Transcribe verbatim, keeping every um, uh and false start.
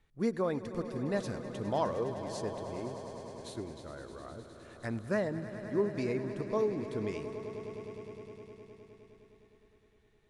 We're going to put the net up tomorrow, he said to me, as soon as I arrived, and then you'll be able to bowl to me.